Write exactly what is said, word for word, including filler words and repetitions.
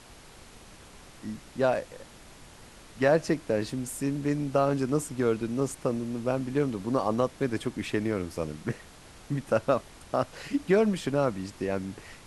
Ya gerçekten şimdi senin beni daha önce nasıl gördüğünü, nasıl tanıdığını ben biliyorum da bunu anlatmaya da çok üşeniyorum sana. Bir taraftan. Görmüşsün abi işte yani